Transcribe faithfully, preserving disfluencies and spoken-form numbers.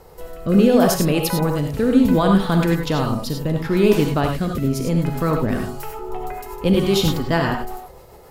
O'Neill estimates more than three thousand one hundred jobs have been created by companies in the program. In addition to that,